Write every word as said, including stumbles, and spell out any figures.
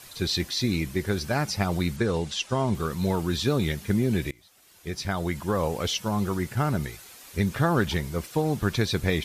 to succeed, because that's how we build stronger, more resilient communities. It's how we grow a stronger economy, encouraging the full participation